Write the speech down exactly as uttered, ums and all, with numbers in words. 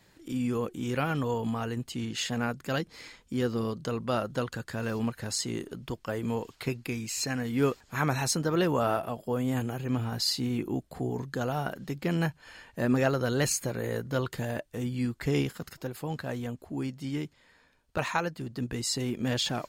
iyo Iiraan oo maalintii shanaad galay iyadoo dalba dalka kale uu markaasi duqaymo ka geysanayo. Maxamed Xasan Dable waa aqoon-yahan arrimahaasi u kuurgala deganna magaalada Leicester ee dalka U K. khadka telefoonka ayaan ku weydiiyey bal xaaladii u dambeysay meesha